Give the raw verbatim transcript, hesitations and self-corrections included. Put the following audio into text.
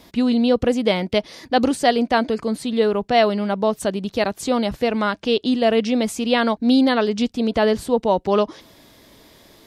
più il mio presidente. Da Bruxelles intanto il Consiglio europeo in una bozza di dichiarazione afferma che il regime siriano mina la legittimità del suo popolo.